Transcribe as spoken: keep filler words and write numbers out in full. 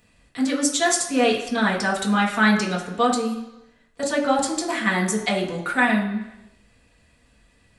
And it was just the eighth night after my finding of the body that I got into the hands of Abel Crone.